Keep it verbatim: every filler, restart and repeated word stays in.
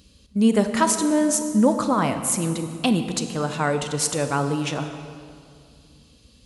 Neither customers nor clients seemed in any particular hurry to disturb our leisure.